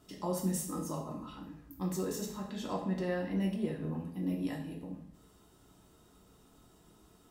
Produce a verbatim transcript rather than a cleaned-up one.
ausmisten und sauber machen. Und so ist es praktisch auch mit der Energieerhöhung, Energieanhebung.